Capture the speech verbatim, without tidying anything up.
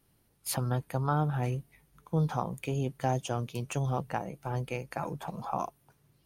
尋日咁啱喺觀塘基業街撞見中學隔離班嘅舊同學